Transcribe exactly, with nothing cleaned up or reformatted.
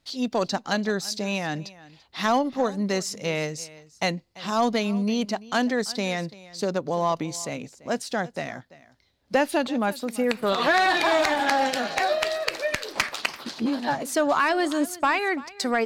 people to understand how important this is and how they need to understand so that we'll all be safe. Let's start there. That's not too much. Let's hear it for Uh, so I was inspired to write